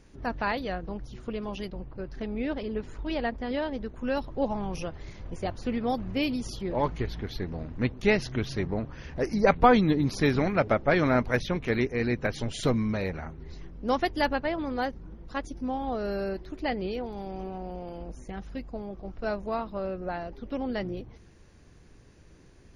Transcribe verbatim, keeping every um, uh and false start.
papaye, donc il faut les manger donc très mûrs, et le fruit à l'intérieur est de couleur orange. Et c'est absolument délicieux. Oh, qu'est-ce que c'est bon! Mais qu'est-ce que c'est bon! Il n'y a pas une, une saison de la papaye, on a l'impression qu'elle est, elle est à son sommet là. Non, en fait, la papaye, on en a pratiquement euh, toute l'année. On... C'est un fruit qu'on qu'on peut avoir euh, bah, tout au long de l'année.